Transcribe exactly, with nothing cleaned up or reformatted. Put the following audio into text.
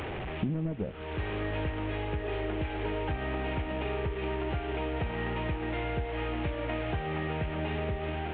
и на ногах.